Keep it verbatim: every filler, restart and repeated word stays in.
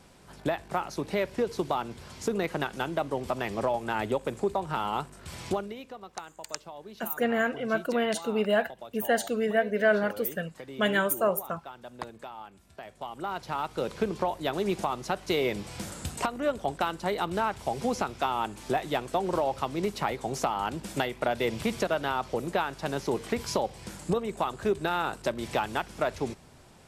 และพระสุเทพเทือกสุบรรณซึ่งในขณะนั้นดำรงตำแหน่งรองนายกเป็นผู้ต้องหาวันนี้กรรมการปปชวิชา Azkenean emakumeen eskubideak giza eskubideak dira onartu zen, baina ozta-ozta. การดำเนินการแต่ความล่าช้าเกิดขึ้นเพราะยังไม่มีความชัดเจนทั้งเรื่องของการใช้อำนาจของผู้สั่งการและยังต้องรอคำวินิจฉัยของศาลในประเด็นพิจารณาผลการชันสูตรพลิกศพเมื่อมีความคืบหน้าจะมีการนัดประชุม